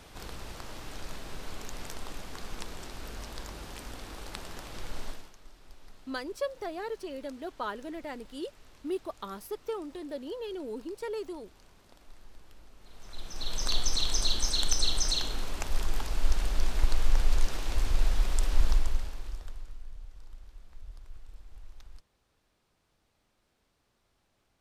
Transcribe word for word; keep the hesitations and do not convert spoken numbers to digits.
మంచం తయారు చేయడంలో పాల్గొనడానికి మీకు ఆసక్తి ఉంటుందని నేను ఊహించలేదు.